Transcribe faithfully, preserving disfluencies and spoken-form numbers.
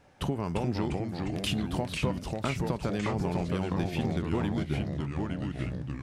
Trouve un banjo, Trouve un banjo qui nous transporte instantanément dans l'ambiance des films de Bollywood.